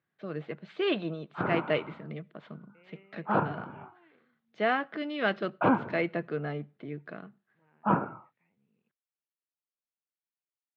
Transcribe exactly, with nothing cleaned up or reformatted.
そうです。やっぱ正義に使いたいですよね、やっぱその、せっかくなら。邪悪にはちょっと使いたくないっていうか。